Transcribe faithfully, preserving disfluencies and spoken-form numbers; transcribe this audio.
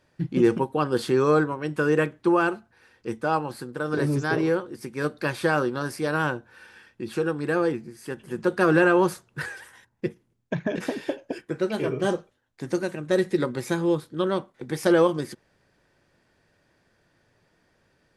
Y después cuando llegó el momento de ir a actuar, estábamos entrando al Se asustó. escenario y se quedó callado y no decía nada. Y yo lo miraba y decía, te toca hablar a vos, te toca Qué dos. cantar, te toca cantar este y lo empezás vos. No, no, empezá la voz, me dice,